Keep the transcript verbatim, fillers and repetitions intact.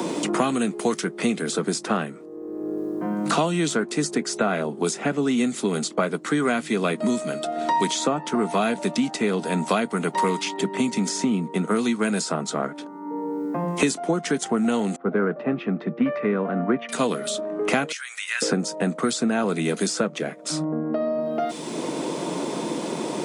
prominent portrait painters of his time. Collier's artistic style was heavily influenced by the Pre-Raphaelite movement, which sought to revive the detailed and vibrant approach to painting seen in early Renaissance art. His portraits were known for their attention to detail and rich colors, capturing the essence and personality of his subjects.